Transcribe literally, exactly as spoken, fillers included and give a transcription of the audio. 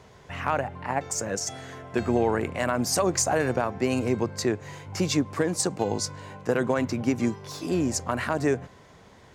how to access the glory. And I'm so excited about being able to teach you principles that are going to give you keys on how to